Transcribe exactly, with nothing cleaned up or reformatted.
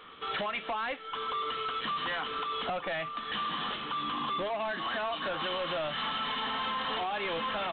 twenty-five? Yeah. Okay. A little hard to tell because there was a audio was kind of